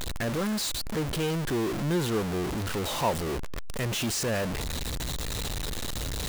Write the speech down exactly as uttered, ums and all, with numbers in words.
At last they came to a miserable little hovel, and she said,